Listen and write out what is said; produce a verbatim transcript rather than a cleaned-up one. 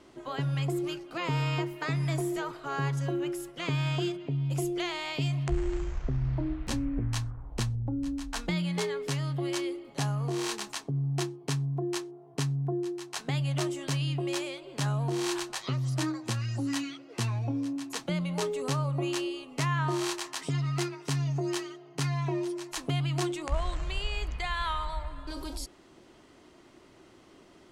Boy, it makes me cry. I find it so hard to explain, explain. I'm begging and I'm filled with doubts. I'm begging, don't you leave me, no. So baby, won't you hold me down? So baby, won't you hold me down? Look what you